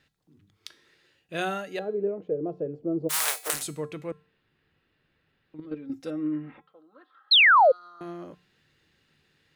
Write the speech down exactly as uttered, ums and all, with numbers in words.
Jeg vil rangere meg selv som en sånn supporter på rundt en